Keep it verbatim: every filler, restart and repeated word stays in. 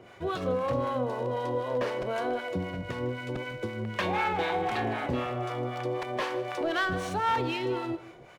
When I saw you